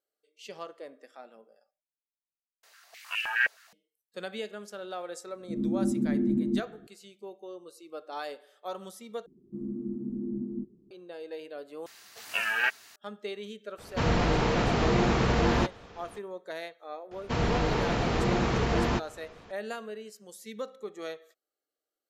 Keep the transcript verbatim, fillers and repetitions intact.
शौहर का इंतकाल हो गया। तो नबी अकरम सल्लल्लाहु अलैहि वसल्लम ने ये दुआ सिखाई थी कि जब किसी को कोई मुसीबत आए और मुसीबत इन्ना इलैहि राजिऊन, हम तेरी ही तरफ से और फिर वो कहे वो से अल्लाह मेरी इस मुसीबत को जो है